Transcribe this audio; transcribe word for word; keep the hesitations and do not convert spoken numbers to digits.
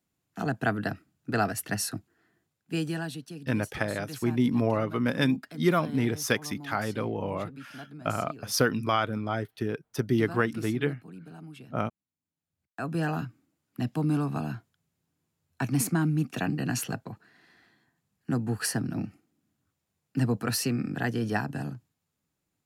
Ale pravda, byla ve stresu. In the past, we need more of them. And you don't need a sexy title or uh, a certain lot in life to, to be a great leader. Uh, Objala, nepomilovala. A dnes mám mít rande na slepo. No Bůh se mnou. Nebo prosím, raději ďábel.